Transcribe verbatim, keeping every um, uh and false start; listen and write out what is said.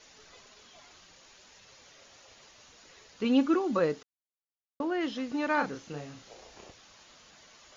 Ты не грубая, ты веселая, жизнерадостная.